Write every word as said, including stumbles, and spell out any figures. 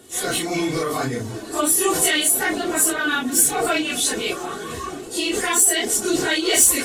Z takim umundurowaniem. Konstrukcja jest tak dopasowana, aby spokojnie przebiegła. Kilkaset tutaj jest tych